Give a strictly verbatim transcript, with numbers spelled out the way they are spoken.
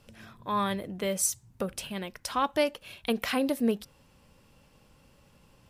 on this botanic topic and kind of make